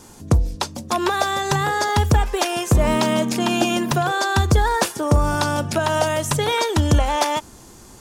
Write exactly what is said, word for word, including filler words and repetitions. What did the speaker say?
All my life I've been searching for just one person left.